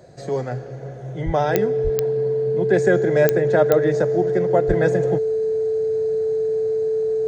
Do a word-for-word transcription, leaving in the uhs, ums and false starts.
Funciona em maio. No terceiro trimestre a gente abre a audiência pública e no quarto trimestre a gente